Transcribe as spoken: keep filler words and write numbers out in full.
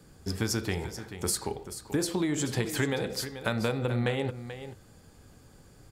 visiting the school. This will usually take three minutes, and then the main